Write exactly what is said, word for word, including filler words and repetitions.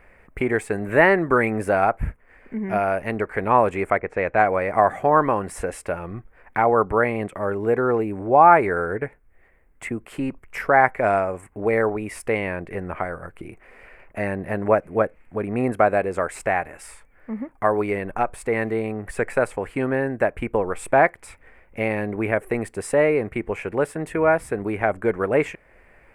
Peterson then brings up mm-hmm. uh, endocrinology, if I could say it that way. Our hormone system, our brains are literally wired to keep track of where we stand in the hierarchy. And and what, what, what he means by that is our status. Mm-hmm. Are we an upstanding, successful human that people respect, and we have things to say and people should listen to us, and we have good relations?